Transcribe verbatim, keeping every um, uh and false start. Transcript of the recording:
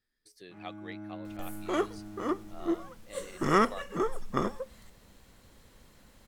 to how great college hockey is. Um, and, and